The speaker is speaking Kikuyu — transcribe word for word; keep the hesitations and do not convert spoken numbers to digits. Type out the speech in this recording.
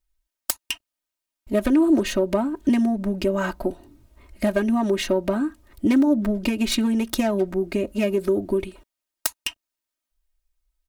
Gathoni wa Mucomba nĩ mũmbunge waku. Gathoni wa Mucomba nĩ mũmbunge gĩcigo-inĩ kĩa ũmbunge gĩa Gĩthũngũri.